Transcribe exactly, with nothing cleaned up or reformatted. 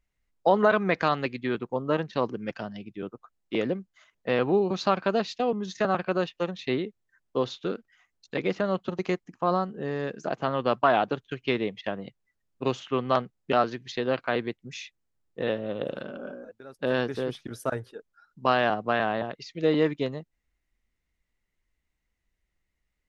Onların mekanına gidiyorduk. Onların çaldığı mekana gidiyorduk diyelim. E, bu Rus arkadaş da o müzisyen arkadaşların şeyi, dostu. İşte geçen oturduk ettik falan. E, zaten o da bayağıdır Türkiye'deymiş. Yani Rusluğundan birazcık bir şeyler kaybetmiş. E, Biraz evet, evet. Türkleşmiş gibi sanki. Bayağı bayağı ya. İsmi de Yevgeni.